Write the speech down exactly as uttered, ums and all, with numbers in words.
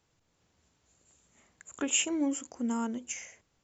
включи музыку на ночь